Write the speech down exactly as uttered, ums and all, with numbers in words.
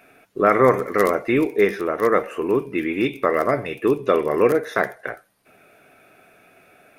L'error relatiu és l'error absolut dividit per la magnitud del valor exacte.